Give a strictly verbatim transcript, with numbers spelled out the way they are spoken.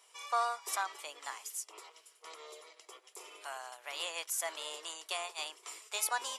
for something nice. Hooray, it's a mini game. This one needs